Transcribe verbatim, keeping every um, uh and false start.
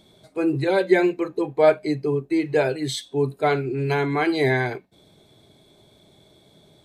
penjahat yang bertobat itu tidak disebutkan namanya.